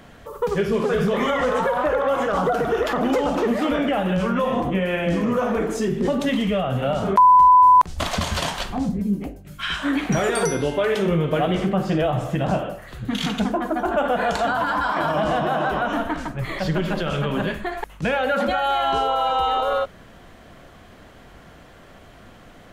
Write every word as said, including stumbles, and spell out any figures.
계속 계속 부수는 게 아니라 눌러 예 누르라고 했지 선택이가 아니라 너무 느린데? 빨리 하면 돼. 너 빨리 누르면 빨리 많이 급하시네요 아스티나. 네, 지고 싶지 않은가 보지? 네 안녕하십니까.